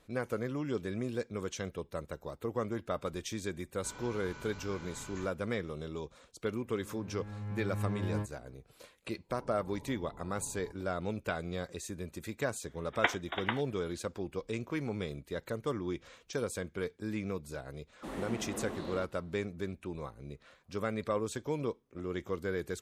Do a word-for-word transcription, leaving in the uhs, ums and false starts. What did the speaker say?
Nata nel luglio del millenovecentottantaquattro, quando il Papa decise di trascorrere tre giorni sull'Adamello, nello sperduto rifugio della famiglia Zani. Che Papa Wojtyła amasse la montagna e si identificasse con la pace di quel mondo è risaputo, e in quei momenti accanto a lui c'era sempre Lino Zani, un'amicizia che è durata ben ventuno anni. Giovanni Paolo secondo, lo ricorderete,